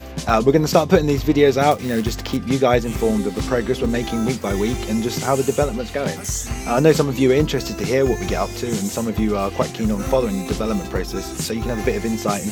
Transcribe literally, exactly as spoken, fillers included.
Uh, we're going to start putting these videos out, you know, just to keep you guys informed of the progress we're making week by week and just how the development's going. Uh, I know some of you are interested to hear what we get up to, and some of you are quite keen on following the development process, so you can have a bit of insight